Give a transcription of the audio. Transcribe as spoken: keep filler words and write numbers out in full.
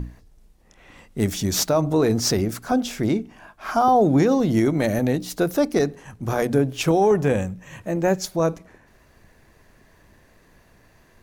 If you stumble in safe country, how will you manage the thicket by the Jordan? And that's what